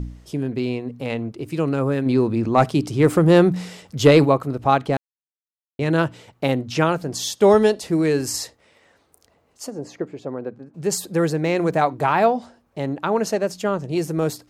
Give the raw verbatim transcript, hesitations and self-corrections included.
human being. And if you don't know him, you will be lucky to hear from him. Jay, welcome to the podcast. Anna and Jonathan Stormont, who is, it says in scripture somewhere that this there is a man without guile. And I want to say that's Jonathan. He is the most